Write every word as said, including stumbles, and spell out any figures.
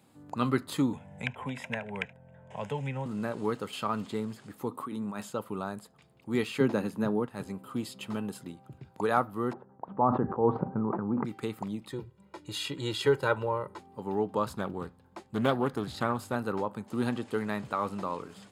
Number two, increase net worth. Although we know the net worth of Sean James before creating My Self-Reliance, we are sure that his net worth has increased tremendously. With AppVert, sponsored posts, and, and weekly pay from YouTube, he, sh he is sure to have more of a robust net worth. The net worth of his channel stands at a whopping three hundred thirty-nine thousand dollars.